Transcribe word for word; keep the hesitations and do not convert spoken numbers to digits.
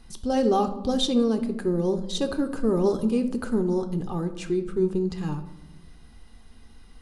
Splaylock, blushing like a girl, shook her curl and gave the colonel an arch, reproving tap.